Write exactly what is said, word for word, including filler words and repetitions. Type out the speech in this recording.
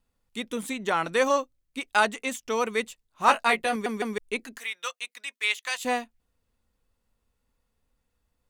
ਕੀ ਤੁਸੀਂ ਜਾਣਦੇ ਹੋ ਕਿ ਅੱਜ ਇਸ ਸਟੋਰ ਵਿੱਚ ਹਰ ਆਈਟਮ ਵਿੱਚ ਇੱਕ ਖ਼ਰੀਦੋ ਇੱਕ ਦੀ ਪੇਸ਼ਕਸ਼ ਹੈ?